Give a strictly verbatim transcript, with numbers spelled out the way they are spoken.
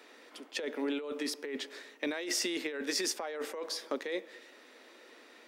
to check, reload this page. And I see here, this is Firefox, okay?